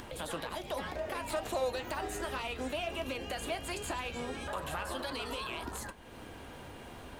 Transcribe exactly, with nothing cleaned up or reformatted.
Etwas Unterhaltung. Katz und Vogel tanzen Reigen. Wer gewinnt, das wird sich zeigen. Und was unternehmen wir jetzt?